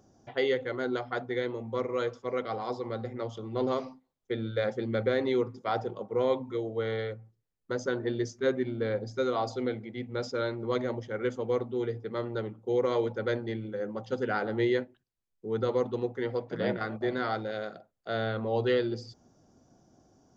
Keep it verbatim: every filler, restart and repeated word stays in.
سياحية كمان لو حد جاي من بره يتفرج على العظمة اللي احنا وصلنا لها في ال- في المباني وارتفاعات الأبراج. ومثلا الاستاد ال- استاد العاصمة الجديد مثلا واجهة مشرفة برضو لاهتمامنا بالكورة وتبني الماتشات العالمية. وده برضو ممكن يحط العين تمام. عندنا على آه، مواضيع الاس-